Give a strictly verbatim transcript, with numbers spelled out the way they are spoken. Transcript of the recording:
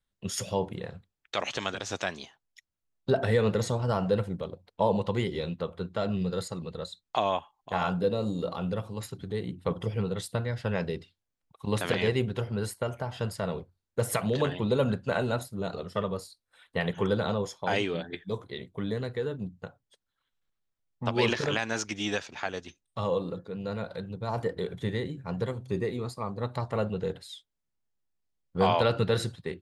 صحابي يعني. انت رحت مدرسة تانية؟ لا، هي مدرسه واحده عندنا في البلد. اه، ما طبيعي يعني، انت بتنتقل من مدرسه لمدرسه. اه يعني اه. عندنا ال... عندنا خلصت ابتدائي فبتروح لمدرسه تانيه عشان اعدادي. خلصت تمام. اعدادي بتروح مدرسه ثالثه عشان ثانوي. بس عموما تمام. كلنا بنتنقل نفس النقله، مش انا بس. يعني كلنا انا واصحابي في ايوه ايوه. البلوك، يعني كلنا كده بنتنقل. طب ايه اللي وقلت خلاها لك، ناس جديدة في الحالة دي؟ هقول لك ان انا ان بعد ابتدائي عندنا في ابتدائي مثلا عندنا بتاع ثلاث مدارس. فاهم؟ اه. ثلاث مدارس ابتدائي.